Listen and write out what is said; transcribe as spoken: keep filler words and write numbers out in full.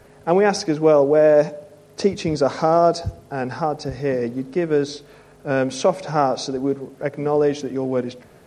And we ask as well, where teachings are hard and hard to hear, you'd give us um, soft hearts so that we'd acknowledge that your word is